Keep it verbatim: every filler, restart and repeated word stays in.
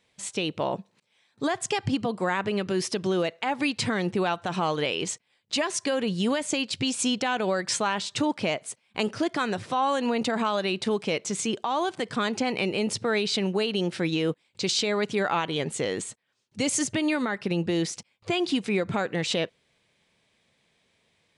staple. Let's get people grabbing a boost of blue at every turn throughout the holidays. Just go to ushbc.org slash toolkits and click on the Fall and Winter Holiday Toolkit to see all of the content and inspiration waiting for you to share with your audiences. This has been your Marketing Boost. Thank you for your partnership.